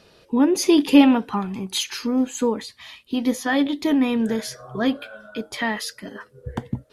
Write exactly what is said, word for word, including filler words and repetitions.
Once he came upon its true source, he decided to name this lake Itasca.